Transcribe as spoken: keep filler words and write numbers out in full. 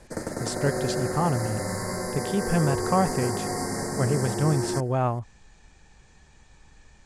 the strictest economy, to keep him at Carthage, where he was doing so well.